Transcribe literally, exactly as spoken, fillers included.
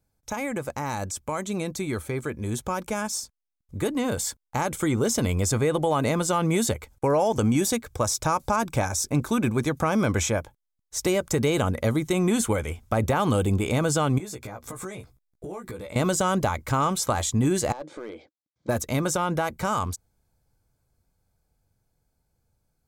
Tired of ads barging into your favorite news podcasts? Good news. Ad-free listening is available on Amazon Music for all the music plus top podcasts included with your Prime membership. Stay up to date on everything newsworthy by downloading the Amazon Music app for free or go to amazon.com slash news ad free. That's amazon dot com.